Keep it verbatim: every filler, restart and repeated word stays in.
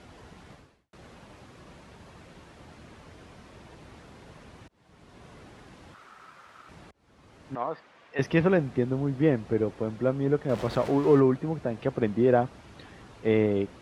No, es es que eso lo entiendo muy bien, pero por ejemplo a mí lo que me ha pasado, o, o lo último que también que aprendí era eh,